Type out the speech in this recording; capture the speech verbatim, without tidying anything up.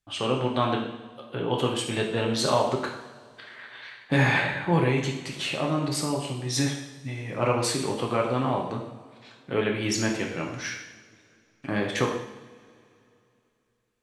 Sonra buradan da e, otobüs biletlerimizi aldık. Eh, oraya gittik. Adam da sağ olsun bizi e, arabasıyla otogardan aldı. Öyle bir hizmet yapıyormuş. Eh, çok